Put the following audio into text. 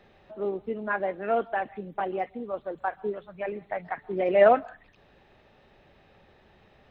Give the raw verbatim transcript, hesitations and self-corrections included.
producir una derrota sin paliativos del Partido Socialista en Castilla y León.